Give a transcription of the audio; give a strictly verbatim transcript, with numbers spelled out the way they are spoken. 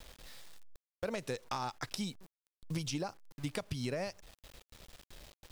permette a, a chi vigila di capire